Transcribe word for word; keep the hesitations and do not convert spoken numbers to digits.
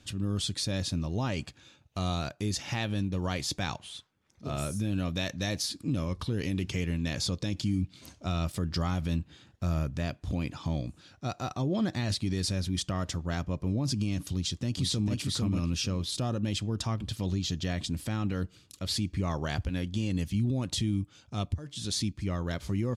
entrepreneurial success and the like, uh, is having the right spouse. Yes. Uh, you know, that that's, you know, a clear indicator in that. So thank you uh, for driving uh, that point home. Uh, I, I want to ask you this as we start to wrap up. And once again, Felicia, thank you so much for coming on the show. Startup Nation, we're talking to Felicia Jackson, founder of C P R Wrap. And again, if you want to uh, purchase a C P R Wrap for your